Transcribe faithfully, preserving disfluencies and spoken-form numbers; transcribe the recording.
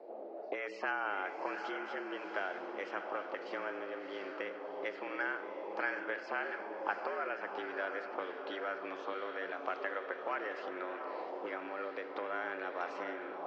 Esa conciencia ambiental, esa protección al medio ambiente es una transversal a todas las actividades productivas, no solo de la parte agropecuaria, sino, digámoslo, de toda la base